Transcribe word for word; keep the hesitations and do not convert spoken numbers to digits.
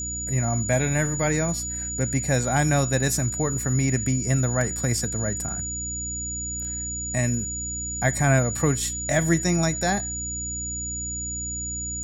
you know, I'm better than everybody else, but because I know that it's important for me to be in the right place at the right time. And I kind of approach everything like that.